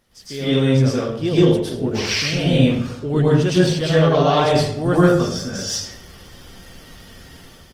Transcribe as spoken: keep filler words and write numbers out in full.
feelings of guilt or shame or just generalized worthlessness.